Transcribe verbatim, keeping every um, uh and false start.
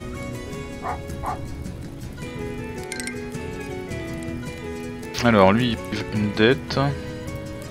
Alors lui, une dette.